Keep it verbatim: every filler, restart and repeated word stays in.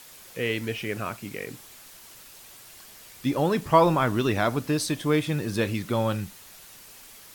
a Michigan hockey game. The only problem I really have with this situation is that he's going